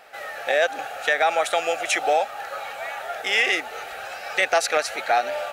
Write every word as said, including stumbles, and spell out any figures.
é, chegar a mostrar um bom futebol e tentar se classificar, né?